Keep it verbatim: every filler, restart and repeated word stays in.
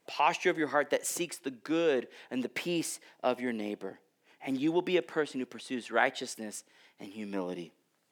posture of your heart that seeks the good and the peace of your neighbor. And you will be a person who pursues righteousness and humility.